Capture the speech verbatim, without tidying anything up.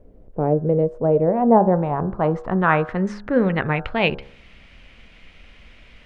Five minutes later, another man placed a knife and spoon at my plate.